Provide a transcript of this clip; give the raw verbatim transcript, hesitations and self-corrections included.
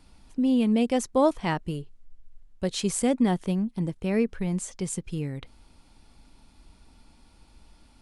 me and make us both happy." But she said nothing, and the fairy prince disappeared.